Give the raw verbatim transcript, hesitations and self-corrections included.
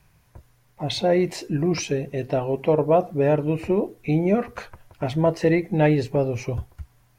Pasahitz luze eta gotor bat behar duzu inork asmatzerik nahi ez baduzu.